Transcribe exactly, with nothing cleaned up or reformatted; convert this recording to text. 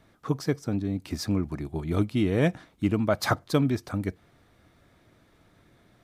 흑색 선전이 기승을 부리고 여기에 이른바 작전 비슷한 게